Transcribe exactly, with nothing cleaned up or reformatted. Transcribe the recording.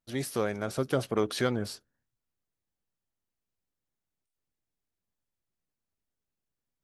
has visto en las últimas producciones.